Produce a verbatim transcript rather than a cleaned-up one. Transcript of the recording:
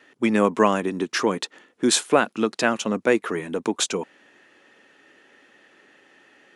We know a bride in Detroit whose flat looked out on a bakery and a bookstore.